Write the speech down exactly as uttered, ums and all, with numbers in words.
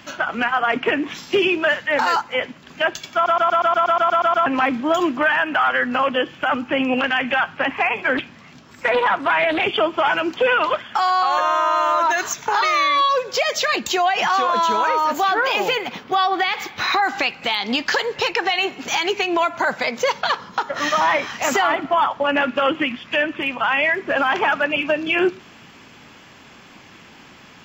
Somehow I can steam it, and uh, it, it's just so... And my little granddaughter noticed something when I got the hangers. They have my initials on them, too. Oh, oh that's funny. Oh, that's right, Joy. Oh, Joy, that's well, true. Isn't, well, that's perfect, then. You couldn't pick of any anything more perfect. Right. And so, I bought one of those expensive irons, and I haven't even used